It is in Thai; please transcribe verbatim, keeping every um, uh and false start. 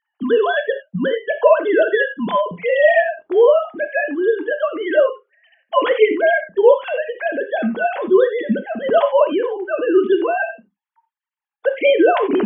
ไม่ว่าจะไม่จะก่อนที่เราจะบอกแกหัวนักการเมืองจะต้องมีเราเอาไม่เห็นแม่ตัวข้าราชการประจำเราด้วยเนี่ยมันทำให้เราโอ้ยเราไม่รู้สึกว่าที่เรามี